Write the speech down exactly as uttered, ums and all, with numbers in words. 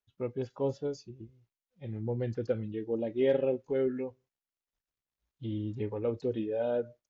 sus propias cosas y en un momento también llegó la guerra al pueblo y llegó la autoridad